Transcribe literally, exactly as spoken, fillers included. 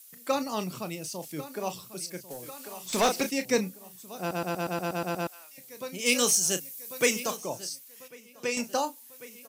kan aangaan nie, is sal vir jou krag beskikbaar. So wat beteken, uh, in Engels is dit Pentecost. Penta